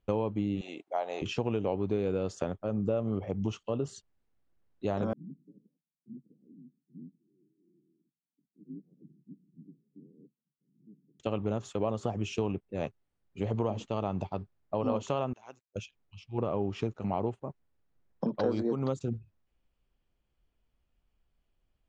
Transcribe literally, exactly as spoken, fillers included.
هو بي يعني شغل العبودية ده أصلا، يعني فاهم، ده ما بحبوش خالص يعني. تمام. بشتغل بنفسي وابقى انا صاحب الشغل بتاعي، مش بحب اروح اشتغل عند حد، او لو مم. اشتغل عند حد تبقى شركه مشهوره او شركه معروفه، او ممتاز يكون جدا. مثلا